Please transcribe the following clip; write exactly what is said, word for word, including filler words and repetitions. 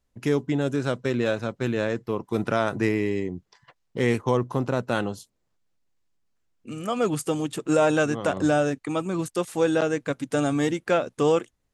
¿Qué opinas de esa pelea, esa pelea de Thor contra, de eh, Hulk contra Thanos? No me gustó mucho. La, la de, Ta- No. la de que más me gustó fue la de Capitán América, Thor